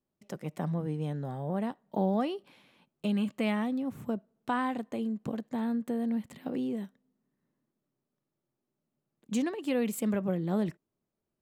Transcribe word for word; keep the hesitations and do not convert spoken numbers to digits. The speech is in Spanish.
esto que estamos viviendo ahora, hoy, en este año, fue parte importante de nuestra vida. Yo no me quiero ir siempre por el lado del